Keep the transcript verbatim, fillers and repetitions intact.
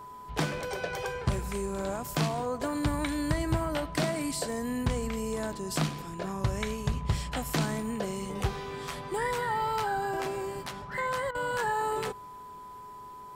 Everywhere I fall, don't know name or location. Maybe I'll just find my way, I'll find it. No.